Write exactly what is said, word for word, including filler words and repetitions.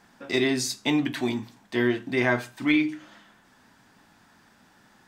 It is in between. There, they have three